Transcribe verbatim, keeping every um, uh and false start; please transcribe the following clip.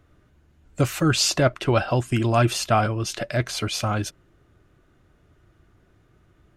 The first step to a healthy lifestyle is to exercise.